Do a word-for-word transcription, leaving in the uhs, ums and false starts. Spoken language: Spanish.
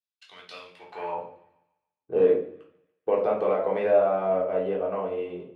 comentado un poco, eh, por tanto, la comida gallega, ¿no? Y,